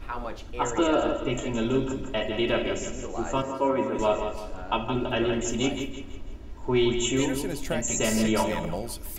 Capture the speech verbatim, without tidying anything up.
how much area. After taking a look at the database, we found stories about Abdul Alim Siddiq, Hui Chu, and Sam Leong.